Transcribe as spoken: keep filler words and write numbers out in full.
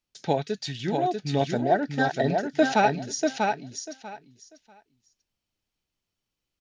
Exported to Europe, to North, Europe America, North America, and the Far East. The Far East. The Far East. The Far East.